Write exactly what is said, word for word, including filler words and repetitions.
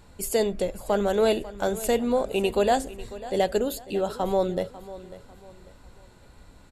Vicente, Juan Manuel, Anselmo y Nicolás de la Cruz y Bajamonde.